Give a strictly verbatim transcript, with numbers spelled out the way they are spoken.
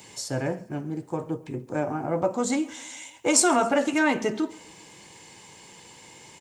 essere, non mi ricordo più, è una roba così. E insomma, praticamente tu